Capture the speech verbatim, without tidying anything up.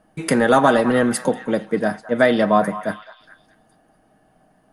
Kõik enne lavale minemist kokku leppida ja välja vaadata.